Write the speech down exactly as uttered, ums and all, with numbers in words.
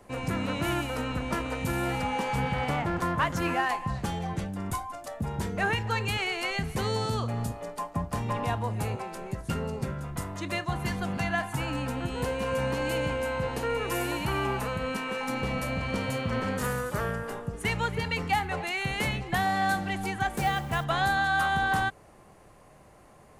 Adiante, eu reconheço que me aborreço de ver você sofrer assim. Se você me quer, meu bem, não precisa se acabar.